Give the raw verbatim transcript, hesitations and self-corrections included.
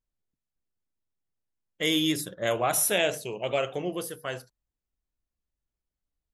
É isso, é o acesso. Agora, como você faz